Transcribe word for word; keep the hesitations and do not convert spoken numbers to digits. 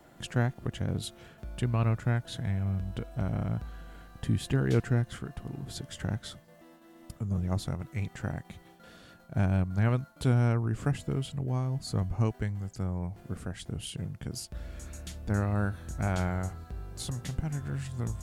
track, which has two mono tracks and uh, two stereo tracks for a total of six tracks. And then they also have an eight track. Um, they haven't uh, refreshed those in a while, so I'm hoping that they'll refresh those soon, because there are uh, some competitors that have